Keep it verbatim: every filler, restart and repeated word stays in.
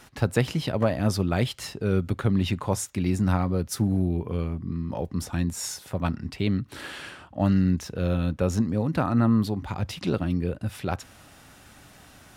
tatsächlich aber eher so leicht äh, bekömmliche Kost gelesen habe zu ähm, Open Science verwandten Themen. Und äh, da sind mir unter anderem so ein paar Artikel reingeflattert.